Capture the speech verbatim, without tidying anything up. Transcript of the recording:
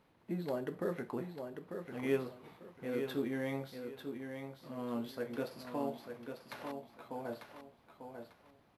These lined up perfectly. These lined up perfectly. He has, he has the two earrings. He has the two earrings. Uh, just like Augustus Cole. Just like Augustus Cole. Cole has. Cole has.